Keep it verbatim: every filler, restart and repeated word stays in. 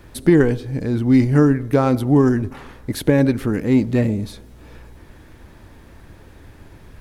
Spirit, as we heard God's Word expanded for eight days.